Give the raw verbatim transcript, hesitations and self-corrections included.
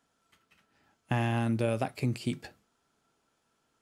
and uh, that can keep